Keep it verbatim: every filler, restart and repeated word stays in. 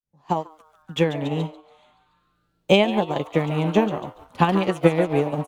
health journey and her life journey in general. Tanya is very real and